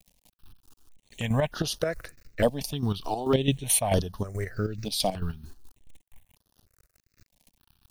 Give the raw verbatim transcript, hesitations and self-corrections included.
In retrospect, everything was already decided when we heard the siren.